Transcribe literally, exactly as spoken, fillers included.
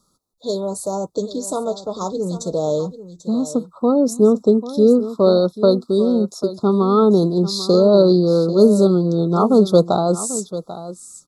Hey, Rosa, thank you so much for having me today. Yes, of course. No, thank you for for agreeing to come on and, and share your wisdom and your knowledge with us.